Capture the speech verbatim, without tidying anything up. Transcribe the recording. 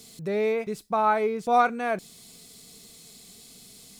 They despise foreigners.